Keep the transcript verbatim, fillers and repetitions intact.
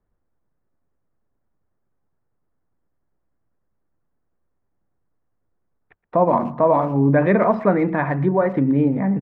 طبعا طبعا، وده غير اصلا انت هتجيب وقت منين يعني؟